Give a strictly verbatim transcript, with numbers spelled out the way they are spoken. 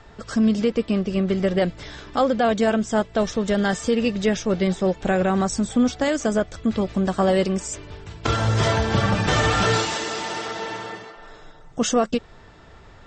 кымилдет экендигин билдирди. Алдыдагы жарым саатта ушул жана сергек жашоо ден соолук программасын сунуштайбыз. Азаттыктын толкунда кала бериңиз. Куш убакыт